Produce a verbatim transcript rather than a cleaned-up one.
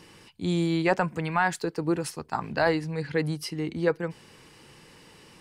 И я там понимаю, что это выросло там, да, из моих родителей. И я прям